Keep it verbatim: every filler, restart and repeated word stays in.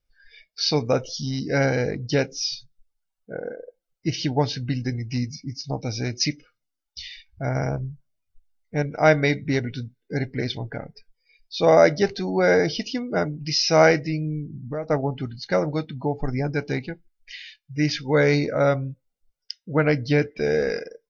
so that he uh, gets, uh, if he wants to build any deeds, it's not as a chip. Um, and I may be able to replace one card. So I get to uh, hit him. I'm deciding what I want to discard. I'm going to go for the Undertaker. This way, um, when I get uh,